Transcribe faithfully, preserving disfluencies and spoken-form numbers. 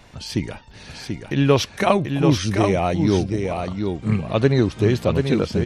Siga, siga. Los caucus, Los caucus de Iowa. De Iowa. ¿Ha tenido usted esta noche la